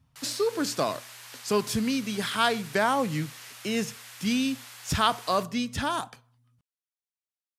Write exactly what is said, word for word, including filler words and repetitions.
superstar. So to me, the high value is the top of the top.